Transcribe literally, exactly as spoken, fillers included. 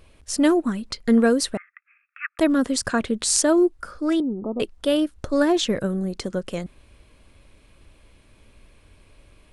Snow White and Rose Red kept their mother's cottage so clean that it gave pleasure only to look in.